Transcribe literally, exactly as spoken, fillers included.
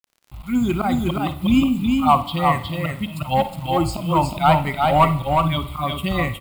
รื่อไล่ไล่นี้ข่าวแช่แช่พิษออกโดยสำรองกายไปก่อนก่อนแนวข่าวแช่